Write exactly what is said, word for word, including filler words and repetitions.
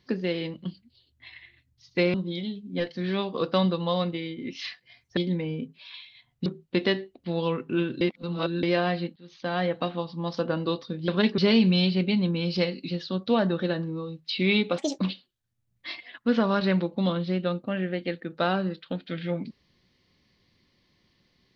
que c'est c'est une ville, il y a toujours autant de monde et ville, mais peut-être pour les voyages et tout ça, il n'y a pas forcément ça dans d'autres villes. C'est vrai que j'ai aimé, j'ai bien aimé, j'ai j'ai surtout adoré la nourriture parce que faut savoir, j'aime beaucoup manger, donc quand je vais quelque part, je trouve toujours